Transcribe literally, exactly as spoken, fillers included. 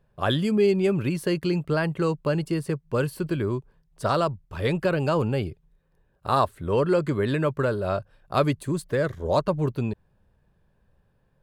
Aluminium recycling ప్లాంట్లో పనిచేసే పరిస్థితులు చాలా భయంకరంగా ఉన్నాయి. ఆ ఫ్లోర్లోకి వెళ్ళినప్పుడల్లా అవి చూస్తే రోత పుడుతుంది.